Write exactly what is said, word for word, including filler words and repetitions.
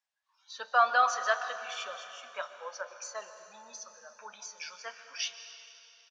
Cependant, ses attributions se superposent avec celles de ministre de la Police Joseph Fouché.